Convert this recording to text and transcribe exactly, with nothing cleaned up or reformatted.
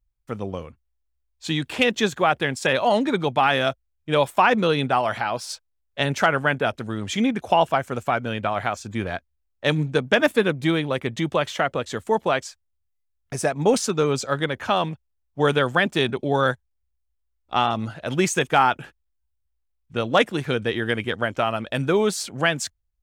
for the loan. So you can't just go out there and say, oh, I'm going to go buy a, you know, a five million dollars house and try to rent out the rooms. You need to qualify for the five million dollars house to do that. And the benefit of doing like a duplex, triplex, or fourplex is that most of those are going to come where they're rented, or um, at least they've got the likelihood that you're going to get rent on them. And those rents